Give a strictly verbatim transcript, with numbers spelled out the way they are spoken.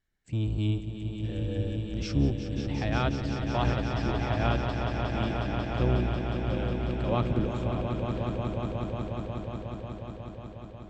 فيه نشوء الحياة، ظاهرة نشوء الحياة في الكون والكواكب الأخرى.